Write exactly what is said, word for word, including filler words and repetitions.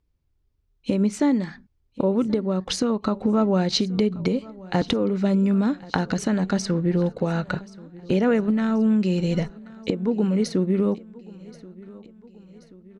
Emisana obudde bwakusooka kuba bwa kiddedde ate oluvannyuma akasana kasuubira okwaka era we bunaawungeerera ebbugumu lisuubirwa